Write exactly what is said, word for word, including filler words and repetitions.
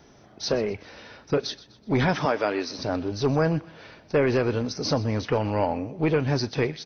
say that we have high values and standards, and when there is evidence that something has gone wrong, we don't hesitate